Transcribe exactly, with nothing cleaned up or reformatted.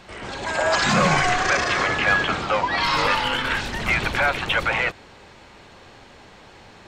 Expect to encounter local. Use the passage up ahead.